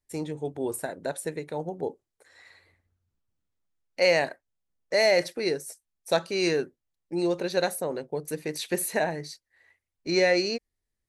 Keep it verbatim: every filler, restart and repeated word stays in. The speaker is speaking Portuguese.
assim, de robô, sabe? Dá pra você ver que é um robô. É, é, tipo isso. Só que em outra geração, né? Com outros efeitos especiais. E aí.